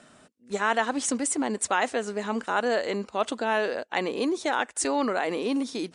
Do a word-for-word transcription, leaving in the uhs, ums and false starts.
Ja, da habe ich so ein bisschen meine Zweifel. Also wir haben gerade in Portugal eine ähnliche Aktion oder eine ähnliche